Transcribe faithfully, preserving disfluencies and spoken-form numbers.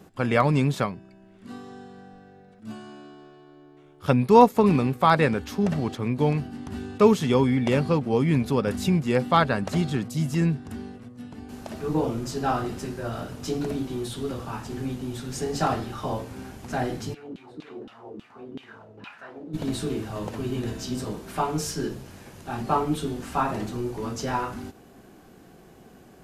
和辽宁省。很多风能发电的初步成功，都是由于联合国运作的清洁发展机制基金。如果我们知道有这个京都议定书的话，京都议定书生效以后，在京都议定书里头规定，在议定书里头规定了几种方式来帮助发展中国家